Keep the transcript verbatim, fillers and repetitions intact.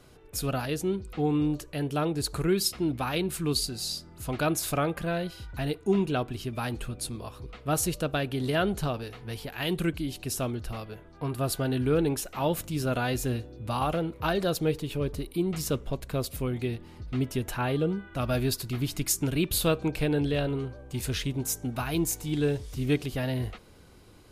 zu reisen und entlang des größten Weinflusses von ganz Frankreich eine unglaubliche Weintour zu machen. Was ich dabei gelernt habe, welche Eindrücke ich gesammelt habe und was meine Learnings auf dieser Reise waren, all das möchte ich heute in dieser Podcast-Folge mit dir teilen. Dabei wirst du die wichtigsten Rebsorten kennenlernen, die verschiedensten Weinstile, die wirklich eine